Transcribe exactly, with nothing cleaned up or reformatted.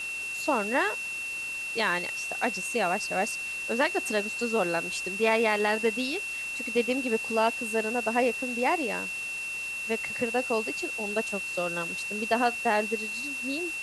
Sonra yani işte acısı yavaş yavaş. Özellikle tragüste zorlanmıştım. Diğer yerlerde değil. Çünkü dediğim gibi kulağı kızlarına daha yakın bir yer ya. Ve kıkırdak olduğu için onda çok zorlanmıştım. Bir daha deldirici miyim